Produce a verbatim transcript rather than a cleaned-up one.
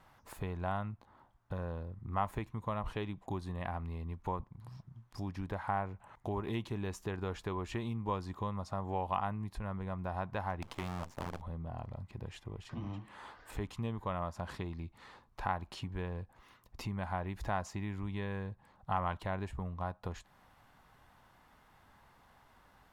فعلا من فکر میکنم خیلی گزینه امنیه. یعنی با وجود هر قرعه‌ای که لستر داشته باشه این بازیکن مثلا واقعا میتونم بگم در حد هری کین مثلا مهمه الان که داشته باشه. فکر نمیکنم مثلا خیلی ترکیب تیم حریف تأثیری روی عملکردش به اونقدر داشت.